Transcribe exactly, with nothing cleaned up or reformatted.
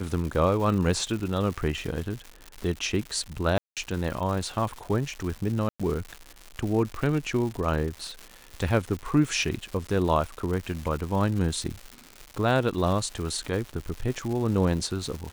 of them go, unrested and unappreciated, their cheeks blashed and their eyes half quenched with midnight work, toward premature graves, to have the proof-sheet of their life corrected by divine mercy, glad at last to escape the perpetual annoyances of a